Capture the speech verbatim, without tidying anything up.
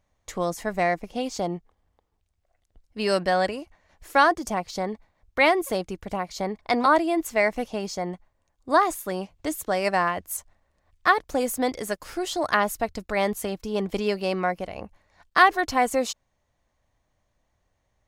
tools for verification. Viewability, fraud detection, brand safety protection, and audience verification. Lastly, display of ads. Ad placement is a crucial aspect of brand safety in video game marketing. Advertisers